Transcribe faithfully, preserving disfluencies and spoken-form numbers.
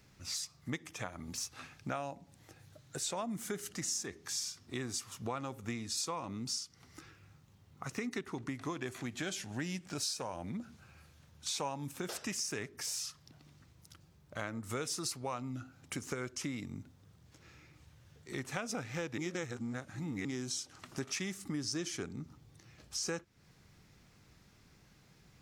Miktam's. Now, Psalm fifty-six is one of these psalms. I think it will be good if we just read the psalm, Psalm fifty-six, and verses one to thirteen. It has a heading. The heading is the chief musician set